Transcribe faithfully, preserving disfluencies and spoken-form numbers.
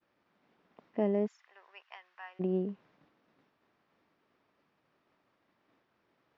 Phyllis, Ludwig and Bailee.